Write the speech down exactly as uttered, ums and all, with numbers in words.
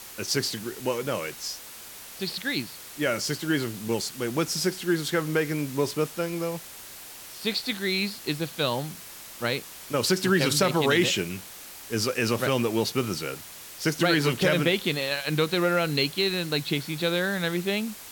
A six degree. Well, no, it's six degrees. Yeah, six degrees of Will. Wait, what's the six degrees of Kevin Bacon Will Smith thing though? Six Degrees is a film, right? No, Six Degrees of Separation is is a right. film that Will Smith is in. Six Degrees right, of Kevin, Kevin Bacon, and don't they run around naked and like chase each other and everything?